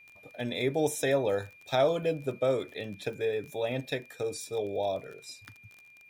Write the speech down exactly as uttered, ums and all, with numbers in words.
an able sailor, piloted the boat into the Atlantic coastal waters.